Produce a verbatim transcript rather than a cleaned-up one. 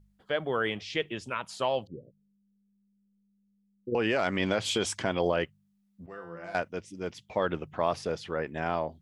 February and shit is not solved yet. Well, yeah, I mean, that's just kind of like where we're at. That's that's part of the process right now.